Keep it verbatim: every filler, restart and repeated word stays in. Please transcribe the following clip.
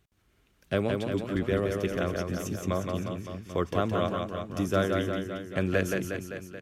I want to prepare a steakhouse. This is Martin for Tamra, Desiree, and Leslie.